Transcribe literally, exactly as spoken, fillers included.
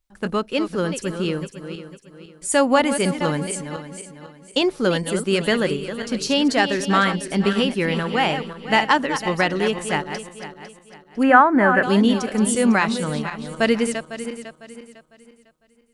the book Influence with you. So what is influence? Influence is the ability to change others' minds and behavior in a way that others will readily accept. We all know that we need to consume rationally, but it is